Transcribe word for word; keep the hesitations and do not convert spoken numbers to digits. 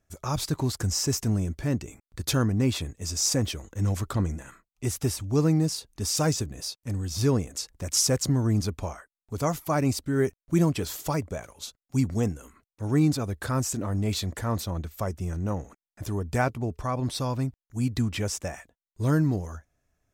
With obstacles consistently impending, determination is essential in overcoming them. It's this willingness, decisiveness, and resilience that sets Marines apart. With our fighting spirit, we don't just fight battles, we win them. Marines are the constant our nation counts on to fight the unknown. And through adaptable problem solving, we do just that. Learn more